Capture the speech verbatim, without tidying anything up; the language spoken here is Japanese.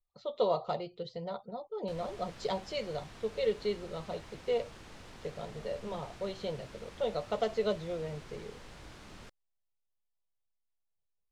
外はカリッとして、な、中に何が、チあ、チーズだ。溶けるチーズが入ってて、って感じで、まあ、美味しいんだけど、とにかく形がじゅうえんっていう。